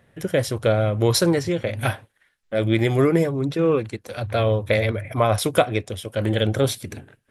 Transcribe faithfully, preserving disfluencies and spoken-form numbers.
Itu kayak suka bosen ya sih kayak ah lagu ini mulu nih yang muncul gitu atau kayak em- malah suka gitu suka dengerin terus gitu.